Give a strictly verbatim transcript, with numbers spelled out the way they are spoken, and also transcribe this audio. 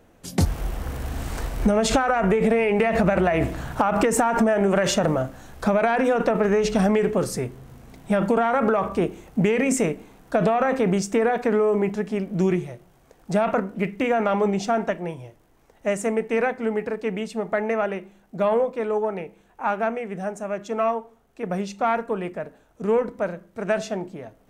नमस्कार, आप देख रहे हैं इंडिया खबर लाइव। आपके साथ मैं अनुव्रत शर्मा। खबर आ रही है उत्तर प्रदेश के हमीरपुर से। यह कुरारा ब्लॉक के बेरी से कदौरा के बीच तेरह किलोमीटर की दूरी है, जहां पर गिट्टी का नामो निशान तक नहीं है। ऐसे में तेरह किलोमीटर के बीच में पड़ने वाले गांवों के लोगों ने आगामी विधानसभा चुनाव के बहिष्कार को लेकर रोड पर प्रदर्शन किया।